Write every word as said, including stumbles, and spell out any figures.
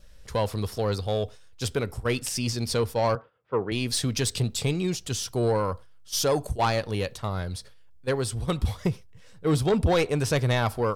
twelve from the floor as a whole. Just been a great season so far for Reeves, who just continues to score so quietly at times. There was one point, there was one point in the second half where